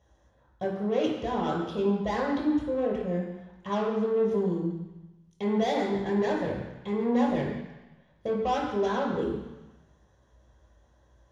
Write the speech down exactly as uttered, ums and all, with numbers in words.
A great dog came bounding toward her out of the ravine, and then another and another. They barked loudly.